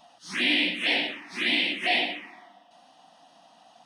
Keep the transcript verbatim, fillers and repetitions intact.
Repeat, repeat.